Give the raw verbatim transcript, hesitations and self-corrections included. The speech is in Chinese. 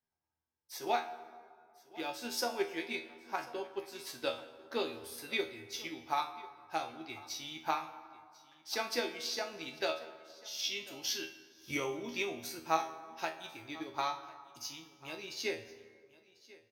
此外，表示尚未决定和都不支持的各有 百分之十六点七五 和 百分之五点七一， 相较于相邻的新竹市有 百分之五点五四 和 一点六六， 以及苗栗县